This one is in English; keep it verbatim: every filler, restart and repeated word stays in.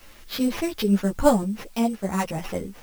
She was searching for poems and for addresses.